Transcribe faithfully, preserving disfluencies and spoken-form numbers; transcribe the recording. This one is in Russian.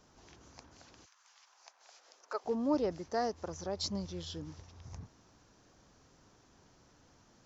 в каком море обитает прозрачный режим?